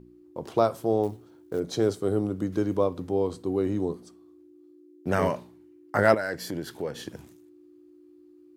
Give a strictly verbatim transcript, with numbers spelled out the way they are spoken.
a platform and a chance for him to be Diddy Bob Du Bois the way he wants. Now, I gotta ask you this question.